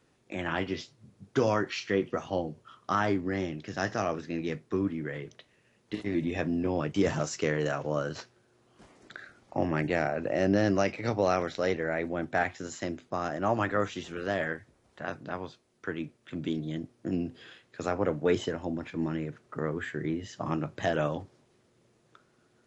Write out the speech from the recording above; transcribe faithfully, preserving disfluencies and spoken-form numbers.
and I just dart straight for home. I ran because I thought I was going to get booty raped. Dude, you have no idea how scary that was. Oh my god. And then like a couple hours later, I went back to the same spot, and all my groceries were there. That, that was pretty convenient, and because I would have wasted a whole bunch of money of groceries on a pedo.